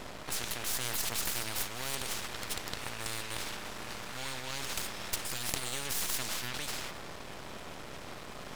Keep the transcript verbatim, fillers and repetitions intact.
As you can see, it's just kind of wood, and then more wood. So I'm going to use some fabric.